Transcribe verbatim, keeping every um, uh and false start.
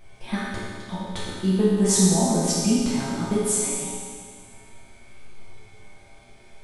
can't alter even the smallest detail of its setting.